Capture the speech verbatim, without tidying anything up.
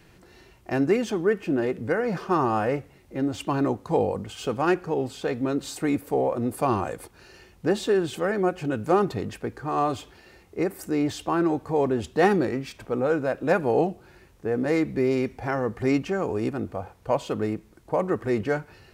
And these originate very high in the spinal cord, cervical segments three, four, and five. This is very much an advantage because if the spinal cord is damaged below that level, there may be paraplegia or even possibly quadriplegia,